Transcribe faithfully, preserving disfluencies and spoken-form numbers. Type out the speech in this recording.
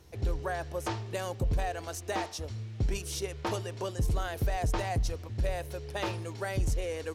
The rappers, they don't compare to my stature. Beef shit, bullet bullets flying fast at you. Prepare for pain, the rain's here. The